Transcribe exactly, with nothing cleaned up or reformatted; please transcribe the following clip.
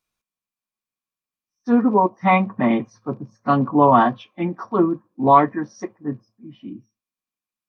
Suitable tank mates for the skunk loach include larger cichlid species.